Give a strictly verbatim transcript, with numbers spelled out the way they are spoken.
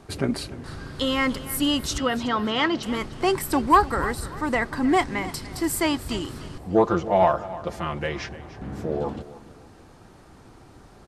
And C H two M Hail Management thanks the workers for their commitment to safety. Workers are the foundation for